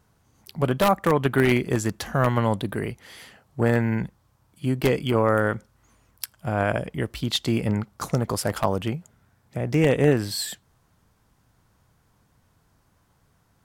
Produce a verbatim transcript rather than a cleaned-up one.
But a doctoral degree is a terminal degree. When you get your uh, your PhD in clinical psychology, the idea is